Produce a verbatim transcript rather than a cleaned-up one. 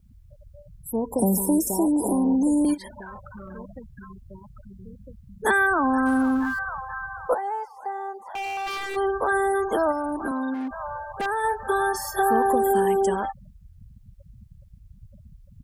Everything I need now. Wasting time when you're not by my side. Vocalfy dot